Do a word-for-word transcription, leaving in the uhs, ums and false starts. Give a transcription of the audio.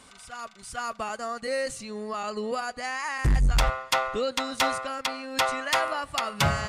Um sabadão desse, uma lua dessa, todos os caminhos te levam à favela.